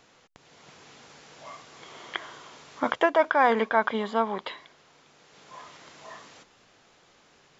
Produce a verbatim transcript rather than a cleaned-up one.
а кто такая или как ее зовут